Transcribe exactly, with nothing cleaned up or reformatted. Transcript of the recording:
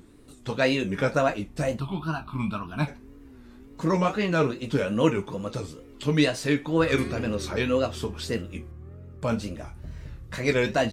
とかいう見方は一体どこから来るんだろうかね。黒幕になる意図や能力を持たず、富や成功を得るための才能が不足している一般人が、限られた